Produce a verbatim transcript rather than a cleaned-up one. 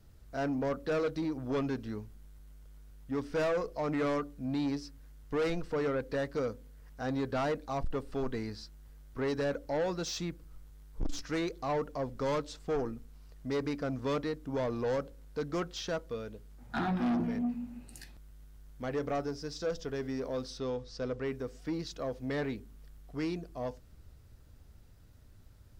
and mortality wounded you. You fell on your knees praying for your attacker, and you died after four days. Pray that all the sheep who stray out of God's fold may be converted to our Lord, the Good Shepherd. Amen. Amen. My dear brothers and sisters, today we also celebrate the feast of Mary, Queen of